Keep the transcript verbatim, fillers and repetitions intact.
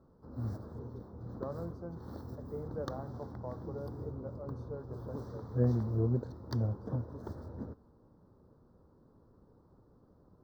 Donaldson attained the rank of corporal in the Ulster Defence.